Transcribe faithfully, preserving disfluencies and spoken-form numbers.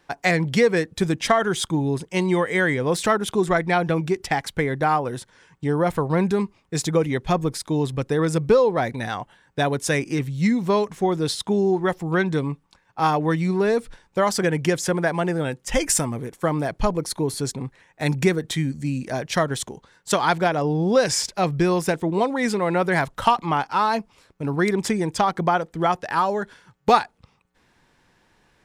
and give it to the charter schools in your area. Those charter schools right now don't get taxpayer dollars. Your referendum is to go to your public schools, but there is a bill right now that would say if you vote for the school referendum uh, where you live, they're also going to give some of that money. They're going to take some of it from that public school system and give it to the uh, charter school. So I've got a list of bills that for one reason or another have caught my eye. I'm going to read them to you and talk about it throughout the hour. But